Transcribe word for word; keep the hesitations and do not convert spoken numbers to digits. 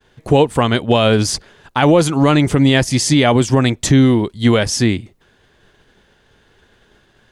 quote from it was, "I wasn't running from the S E C, I was running to U S C."